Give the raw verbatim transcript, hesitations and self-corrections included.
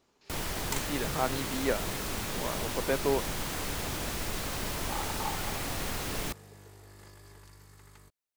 The honey bee, wow, potato.